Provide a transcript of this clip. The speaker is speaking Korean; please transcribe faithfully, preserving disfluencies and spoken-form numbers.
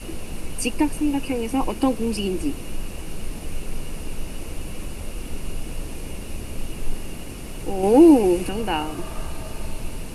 직각삼각형에서 어떤 공식인지. 오, 정답.